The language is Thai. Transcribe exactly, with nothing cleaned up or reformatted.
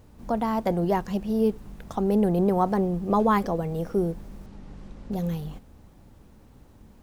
ก็ได้แต่หนูอยากให้พี่คอมเมนต์หนูนิดนึงว่ามันเมื่อวานกับวันนี้คือยังไง